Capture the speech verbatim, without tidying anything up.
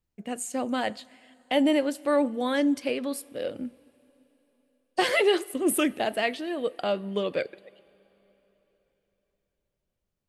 That's so much. And then it was for one tablespoon. I just was like, that's actually a, li- a little bit ridiculous.